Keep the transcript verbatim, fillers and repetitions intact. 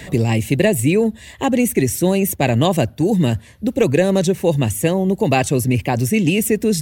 Life Brasil abre inscrições para a nova turma do Programa de Formação no Combate aos Mercados Ilícitos